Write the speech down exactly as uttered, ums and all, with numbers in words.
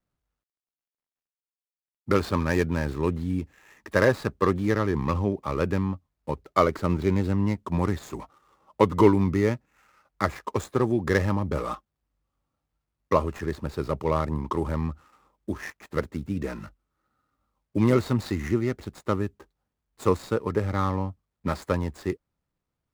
Byl jsem na jedné z lodí, které se prodíraly mlhou a ledem od Alexandriny země k Morisu, od Kolumbie až k ostrovu Grahama Bella. Plahočili jsme se za polárním kruhem už čtvrtý týden. Uměl jsem si živě představit, co se odehrálo na stanici